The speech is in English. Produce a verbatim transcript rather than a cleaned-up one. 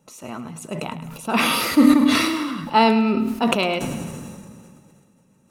say on this again. Sorry. um, okay.